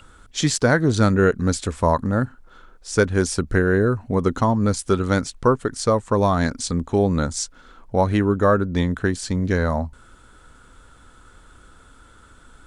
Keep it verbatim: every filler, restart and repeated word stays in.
"She staggers under it, Mister Faulkner," said his superior, with a calmness that evinced perfect self-reliance and coolness, while he regarded the increasing gale.